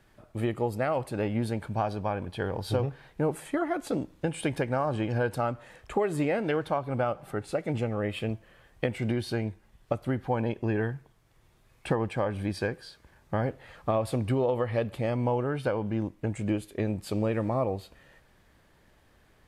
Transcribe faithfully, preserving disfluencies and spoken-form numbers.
vehicles now today using composite body materials. So, mm-hmm. you know, Furor had some interesting technology ahead of time. Towards the end, they were talking about, for its second generation, introducing a three point eight liter turbocharged V six, right? Uh, some dual overhead cam motors that will be introduced in some later models.